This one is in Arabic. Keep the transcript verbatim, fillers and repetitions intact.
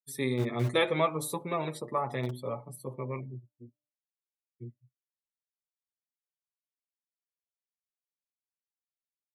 نفسي أنا طلعت مرة السخنة ونفسي أطلعها تاني بصراحة، السخنة برضه.